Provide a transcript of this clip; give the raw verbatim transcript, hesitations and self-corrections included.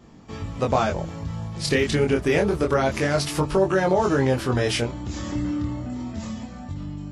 the Bible. Stay tuned at the end of the broadcast for program ordering information.